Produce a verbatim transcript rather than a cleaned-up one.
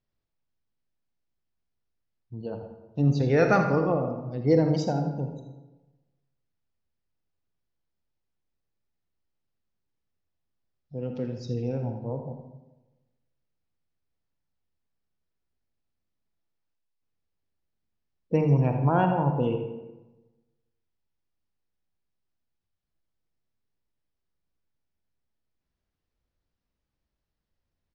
Ya. Enseguida tampoco, hay que ir a misa antes. Pero, pero enseguida tampoco. Tengo un hermano de...